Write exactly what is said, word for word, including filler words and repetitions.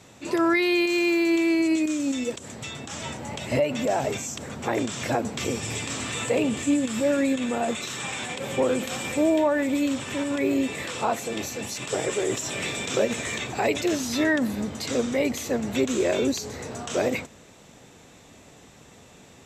Three! Hey guys, I'm Cupcake. Thank you very much for forty-three awesome subscribers. But I deserve to make some videos, but